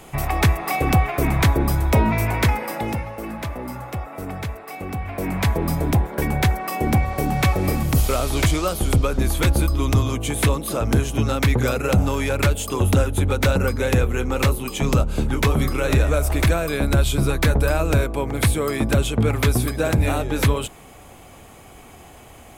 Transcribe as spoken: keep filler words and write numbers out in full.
Разучила судьбадис светит луну лучи солнца. Между нами гора, но я рад, что знаю тебя, дорогая. Время разлучила, любовь играя. Глазки карие, наши закаты алые. Помню все и даже первое свидание. А без ложь